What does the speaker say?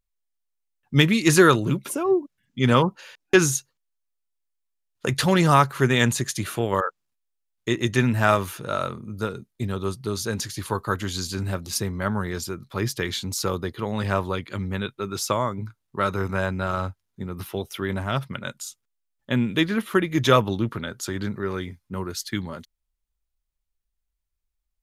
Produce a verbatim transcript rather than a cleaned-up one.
Maybe is there a loop though? You know, because like Tony Hawk for the N sixty-four, it, it didn't have uh, the you know those those N sixty-four cartridges didn't have the same memory as the PlayStation, so they could only have like a minute of the song rather than uh, you know the full three and a half minutes. And they did a pretty good job of looping it, so you didn't really notice too much.